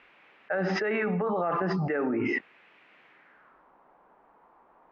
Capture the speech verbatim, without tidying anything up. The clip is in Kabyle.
Ass-a, yuweḍ ɣer tesdawit.